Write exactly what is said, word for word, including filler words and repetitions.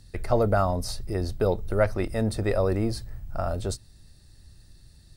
The color balance is built directly into the L E Ds, uh, just